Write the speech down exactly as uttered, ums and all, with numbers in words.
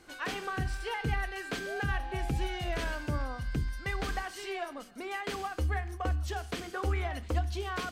I'm Australian is not the same. Me woulda shame. Me and you a friend, but trust me the way you can't